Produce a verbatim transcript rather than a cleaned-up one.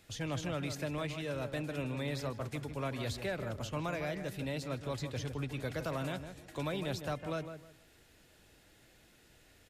La nacionalista no hagi de dependre només del Partit Popular i Esquerra. Pasqual Maragall defineix l'actual situació política catalana com a inestable